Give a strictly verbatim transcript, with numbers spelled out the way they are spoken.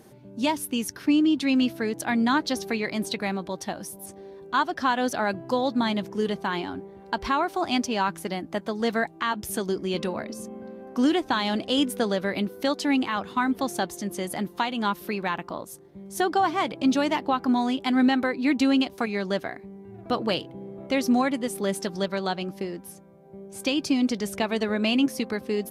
Yes, these creamy, dreamy fruits are not just for your Instagrammable toasts. Avocados are a goldmine of glutathione, a powerful antioxidant that the liver absolutely adores. Glutathione aids the liver in filtering out harmful substances and fighting off free radicals. So go ahead, enjoy that guacamole, and remember, you're doing it for your liver. But wait, there's more to this list of liver-loving foods. Stay tuned to discover the remaining superfoods